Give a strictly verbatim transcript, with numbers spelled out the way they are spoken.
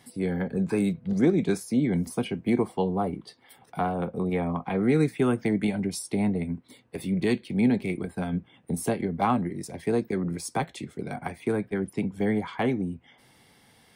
Here, they really just see you in such a beautiful light, uh, Leo. I really feel like they would be understanding if you did communicate with them and set your boundaries. I feel like they would respect you for that. I feel like they would think very highly